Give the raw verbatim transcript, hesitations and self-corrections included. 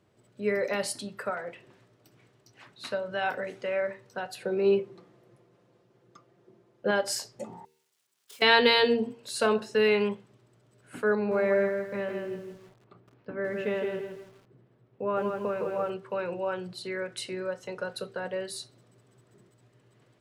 your S D card. So that right there, that's for me. That's Canon something firmware and the version one point one point one zero two, I think that's what that is.